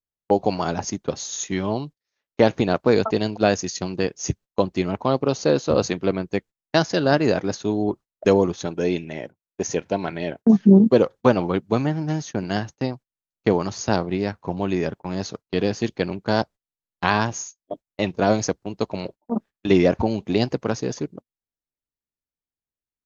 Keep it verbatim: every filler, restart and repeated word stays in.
poco más la situación, que al final pues ellos tienen la decisión de si continuar con el proceso o simplemente cancelar y darle su devolución de dinero, de cierta manera. Uh-huh. Pero bueno, vos me mencionaste que vos no sabrías cómo lidiar con eso. Quiere decir que nunca has entrado en ese punto como lidiar con un cliente, por así decirlo.